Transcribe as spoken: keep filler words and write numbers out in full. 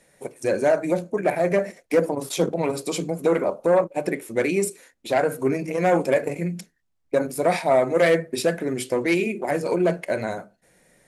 حذاء ذهبي، واخد كل حاجه، جايب خمستاشر جون ولا ستاشر جون في دوري الابطال، هاتريك في باريس، مش عارف جونين هنا وثلاثه هنا. كان بصراحه مرعب بشكل مش طبيعي. وعايز اقول لك انا